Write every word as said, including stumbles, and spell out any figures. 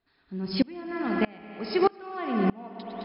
あの渋谷なのでお仕事終わりにも